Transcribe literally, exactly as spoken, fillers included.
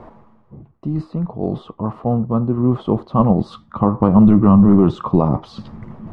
These sinkholes are formed when the roofs of tunnels carved by underground rivers collapse.